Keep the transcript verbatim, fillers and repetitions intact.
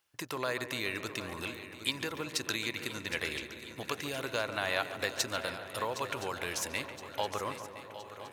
ആയിരത്തി തൊള്ളായിരത്തി എഴുപത്തി മൂന്നിൽ ഇന്റർവെൽ ചിത്രീകരിക്കുന്നതിനിടയിൽ മുപ്പത്തിയാറുകാരനായ ഡച്ച് നടൻ റോബർട്ട് വോൾഡേഴ്സിനെ ഓബറോൺ